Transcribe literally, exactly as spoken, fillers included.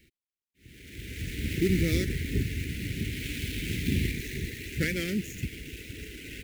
Guten Tag. Keine Angst.